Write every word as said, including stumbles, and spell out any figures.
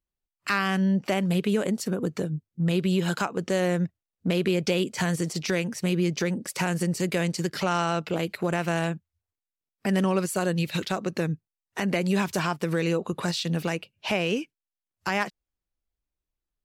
And then maybe you're intimate with them. Maybe you hook up with them. Maybe a date turns into drinks. Maybe a drink turns into going to the club, like whatever. And then all of a sudden you've hooked up with them. And then you have to have the really awkward question of like, hey, I actually